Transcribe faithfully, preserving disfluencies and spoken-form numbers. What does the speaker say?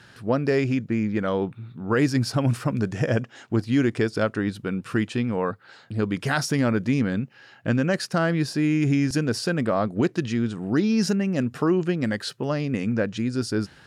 One day he'd be, you know, raising someone from the dead with Eutychus after he's been preaching, or he'll be casting out a demon. And the next time you see he's in the synagogue with the Jews reasoning and proving and explaining that Jesus is